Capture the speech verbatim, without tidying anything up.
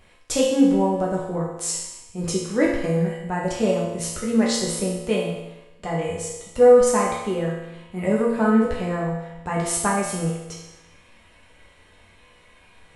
Taking a bull by the horns and to grip him by the tail is pretty much the same thing, that is, to throw aside fear and overcome the peril by despising it.